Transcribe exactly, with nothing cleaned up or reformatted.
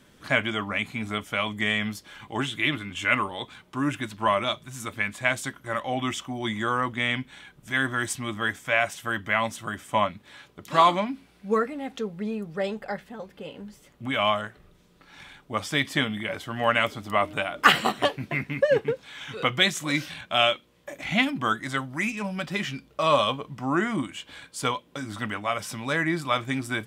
kind of do the rankings of Feld games, or just games in general, Bruges gets brought up. This is a fantastic kind of older school Euro game. Very, very smooth, very fast, very balanced, very fun. The problem... We're going to have to re-rank our Feld games. We are. Well, stay tuned, you guys, for more announcements about that. But basically... Uh, Hamburg is a re-implementation of Bruges. So there's going to be a lot of similarities, a lot of things that